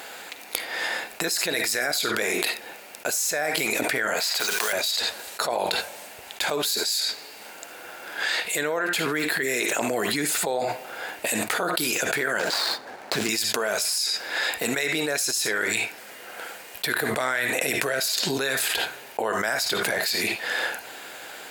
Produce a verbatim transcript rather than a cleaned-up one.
This can exacerbate a sagging appearance to the breast called ptosis. In order to recreate a more youthful and perky appearance to these breasts, it may be necessary to combine a breast lift or mastopexy